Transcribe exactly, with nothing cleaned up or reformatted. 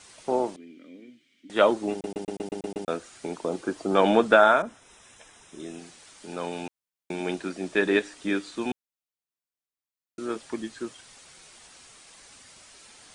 ouvindo de algumas. Enquanto isso não mudar, e não tem muitos interesses que isso, as políticas